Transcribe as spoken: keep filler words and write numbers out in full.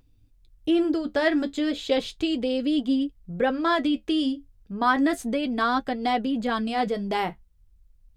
हिंदू धर्म च षठी देवी गी ब्रह्मा दी धीऽ, मानस दे नांऽ कन्नै बी जानेआ जंदा ऐ।